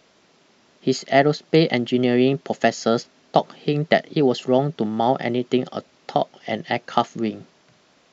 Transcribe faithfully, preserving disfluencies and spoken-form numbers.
his aerospace engineering professors taught him that it was wrong to mount anything atop an aircraft wing